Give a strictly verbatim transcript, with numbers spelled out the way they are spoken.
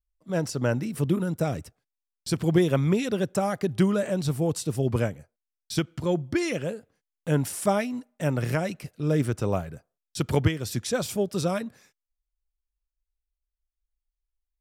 mensen, man, die verdoen hun tijd. Ze proberen meerdere taken, doelen enzovoorts te volbrengen. Ze proberen een fijn en rijk leven te leiden. Ze proberen succesvol te zijn.